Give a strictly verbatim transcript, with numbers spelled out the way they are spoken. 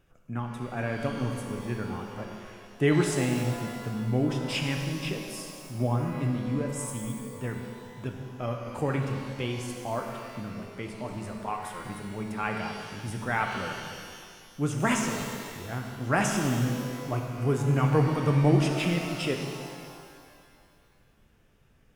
not to, I don't know if it's legit or not, but they were saying that the most championships won in the U F C, they're the uh, according to base art, you know, like base art, he's a boxer, he's a Muay Thai guy, he's a grappler, was wrestling. Yeah. Wrestling, like, was number one, the most championship